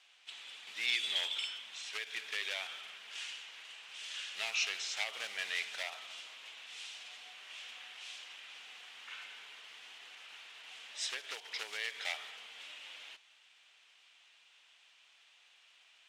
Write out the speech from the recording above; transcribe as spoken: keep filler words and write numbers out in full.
divnog svetitelja, našeg savremenika, svetog čoveka,